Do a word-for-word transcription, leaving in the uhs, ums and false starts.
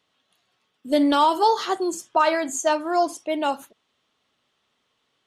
The novel has inspired several spin-off works.